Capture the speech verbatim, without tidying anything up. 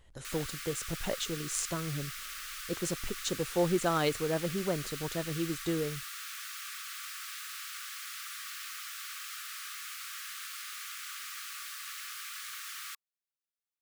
The thought of this perpetually stung him. It was a picture before his eyes wherever he went and whatever he was doing.